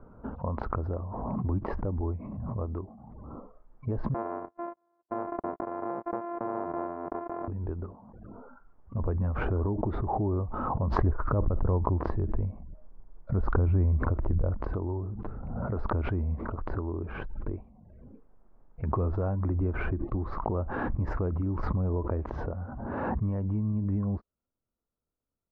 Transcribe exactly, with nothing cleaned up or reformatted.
Он сказал: быть с тобой в аду. Я смею беду. Но, поднявши руку сухую, он слегка потрогал цветы. Расскажи, как тебя целуют, расскажи, как целуешь ты. И глаза, глядевший тускло, не сводил с моего кольца. Ни один не двинулся